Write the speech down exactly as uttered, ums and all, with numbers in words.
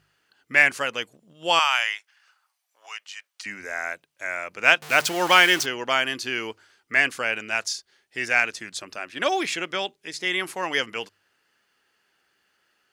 Manfred, like, why would you do that? Uh, but that that's what we're buying into. We're buying into Manfred, and that's his attitude sometimes. You know what we should have built a stadium for, and we haven't built